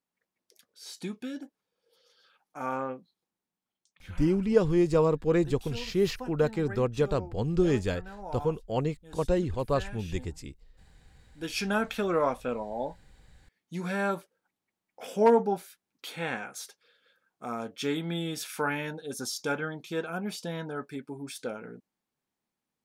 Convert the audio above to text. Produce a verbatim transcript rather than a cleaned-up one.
stupid. Uh, দেউলিয়া হয়ে যাওয়ার পরে যখন শেষ কোডাকের দরজাটা বন্ধ হয়ে যায় তখন অনেক কটাই হতাশ মুখ দেখেছি। They should not kill her off at all. You have horrible cast. Uh, Jamie's friend is a stuttering kid. I understand there are people who stutter.